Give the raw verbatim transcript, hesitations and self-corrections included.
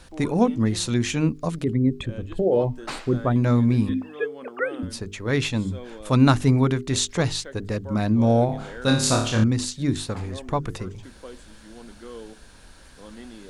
The ordinary solution of giving it to the poor would by no means situation, for nothing would have distressed the dead man more than such a misuse of his property.